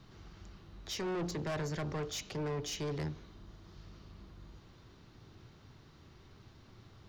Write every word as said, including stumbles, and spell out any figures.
Чему тебя разработчики научили?